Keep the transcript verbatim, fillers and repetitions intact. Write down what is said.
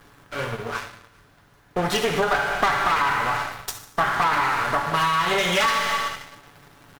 เออว่ะผมคิดถึงพวกแบบป่าป่าว่ะป่าป่าดอกไม้อะไรเงี้ย